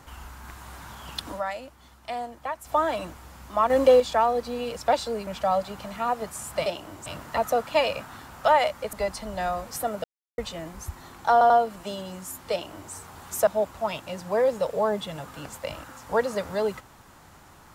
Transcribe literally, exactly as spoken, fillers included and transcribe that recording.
right? And that's fine. Modern day astrology, especially astrology, can have its things. That's okay. But it's good to know some of the origins of these things. So the whole point is, where is the origin of these things? Where does it really come